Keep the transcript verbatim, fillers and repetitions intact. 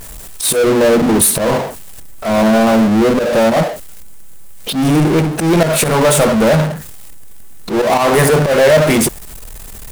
चलो मैं पूछता हूँ, ये बताया कि एक तीन अक्षरों का शब्द है, तो आगे से पढ़ेगा पीछे